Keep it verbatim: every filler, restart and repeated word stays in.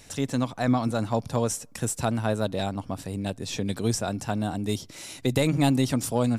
trete noch einmal unseren Haupthost Chris Tannheiser, der nochmal verhindert ist. Schöne Grüße an Tanne, an dich. Wir denken an dich und freuen uns